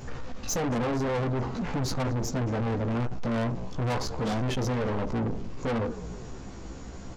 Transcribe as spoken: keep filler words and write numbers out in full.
Szemben azzal, hogy húsz-harminc-negyven éven át a vaxkorán is az erre alapú